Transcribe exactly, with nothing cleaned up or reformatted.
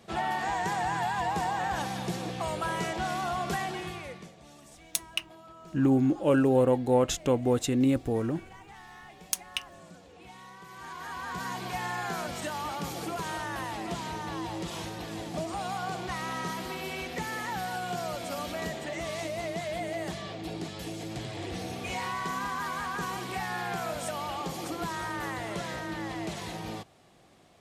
Lum oluoro got to boche nie polo.